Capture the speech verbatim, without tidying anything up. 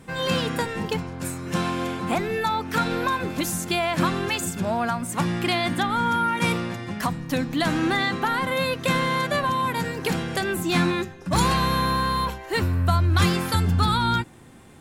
Liten gutt, ennå kan man huske ham i Smålands vakre daler. Kattult Lønneberget, det var den guttens hjem. Åh, huffa meg sånt barn.